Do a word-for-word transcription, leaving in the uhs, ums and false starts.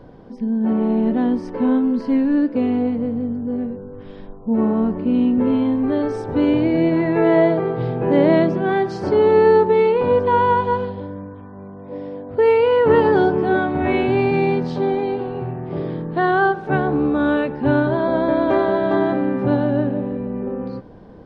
So let us come together, walking in the Spirit. There's much to be done. We will come reaching out from our comfort.